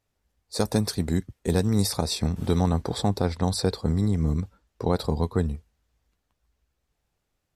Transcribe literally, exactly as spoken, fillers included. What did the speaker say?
Certaines tribus et l'administration demandent un pourcentage d'ancêtres minimum pour être reconnus.